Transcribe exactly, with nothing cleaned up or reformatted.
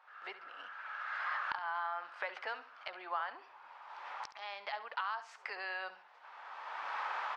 with me. Um, welcome everyone, and I would ask uh,